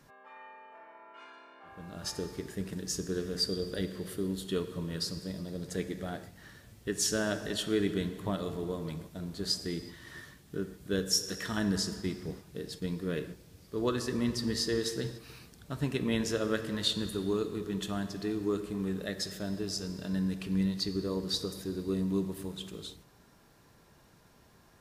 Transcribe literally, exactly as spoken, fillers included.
And I still keep thinking it's a bit of a sort of April Fool's joke on me or something, and they're going to take it back. It's uh, it's really been quite overwhelming, and just the the that's the kindness of people. It's been great. But what does it mean to me seriously? I think it means a recognition of the work we've been trying to do, working with ex-offenders and, and in the community with all the stuff through the William Wilberforce Trust.